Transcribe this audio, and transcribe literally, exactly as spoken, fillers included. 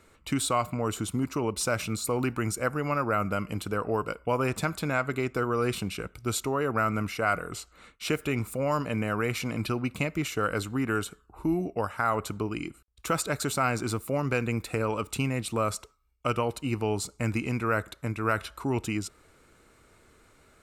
two sophomores whose mutual obsession slowly brings everyone around them into their orbit. While they attempt to navigate their relationship, the story around them shatters, shifting form and narration until we can't be sure as readers who or how to believe. Trust Exercise is a form-bending tale of teenage lust, adult evils, and the indirect and direct cruelties